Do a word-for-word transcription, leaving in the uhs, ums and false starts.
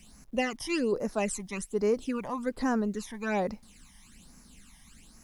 That too, if I suggested it, he would overcome and disregard.